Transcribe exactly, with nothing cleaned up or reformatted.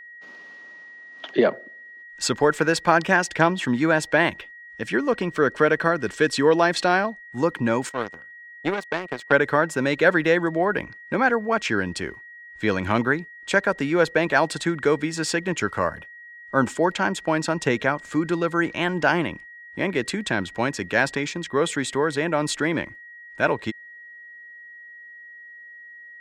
Yep. Support for this podcast comes from U S. Bank. If you're looking for a credit card that fits your lifestyle, look no further. U S. Bank has credit cards that make every day rewarding, no matter what you're into. Feeling hungry? Check out the U S. Bank Altitude Go Visa Signature Card. Earn four times points on takeout, food delivery, and dining. And get two times points at gas stations, grocery stores, and on streaming. That'll keep...